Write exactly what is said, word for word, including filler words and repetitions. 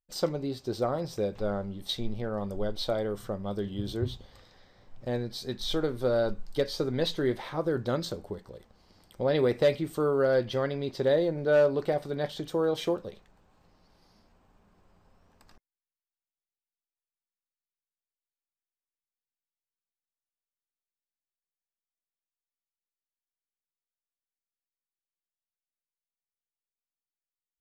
some of these designs that um, you've seen here on the website or from other users, and it's it sort of uh, gets to the mystery of how they're done so quickly. Well, anyway, thank you for uh, joining me today, and uh, look out for the next tutorial shortly.